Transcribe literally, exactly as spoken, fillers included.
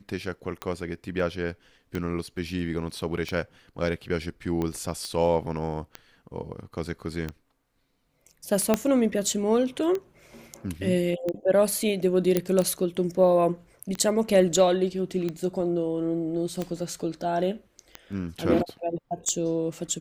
c'è qualcosa che ti piace più nello specifico, non so, pure c'è magari a chi piace più il sassofono o cose così. Sassofono mi piace molto, Mhm. eh, però sì, devo dire che lo ascolto un po', diciamo che è il jolly che utilizzo quando non, non so cosa ascoltare, Mm, allora certo. magari faccio, faccio